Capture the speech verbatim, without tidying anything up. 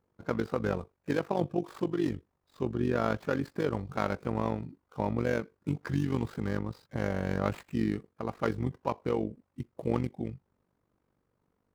na cabeça dela. Queria falar um pouco sobre, sobre a Charlize Theron, cara, que é uma, que é uma mulher incrível nos cinemas. É, eu acho que ela faz muito papel icônico